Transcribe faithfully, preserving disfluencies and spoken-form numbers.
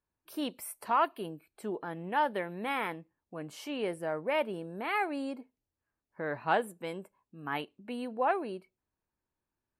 keeps talking to another man when she is already married, her husband might be worried.